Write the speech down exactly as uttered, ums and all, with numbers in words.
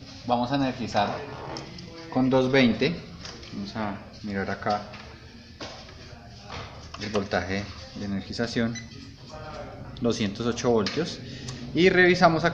Vamos a energizar con doscientos veinte. Vamos a mirar acá el voltaje de energización, doscientos ocho voltios, y revisamos acá